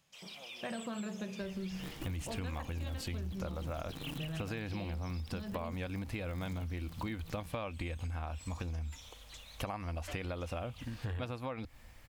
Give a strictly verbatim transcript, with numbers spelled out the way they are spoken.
Pero con respecto a sus... En viss trummaskin, en synt eller så här. Så är det så många som typ bara, men jag limiterar mig men vill gå utanför det den här maskinen kan användas till eller så här. Mm. Men så var det